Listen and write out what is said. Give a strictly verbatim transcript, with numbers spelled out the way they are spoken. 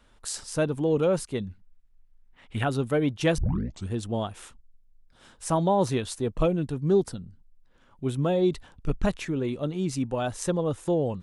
said of Lord Erskine, "He has a very jest to his wife." Salmasius, the opponent of Milton, was made perpetually uneasy by a similar thorn,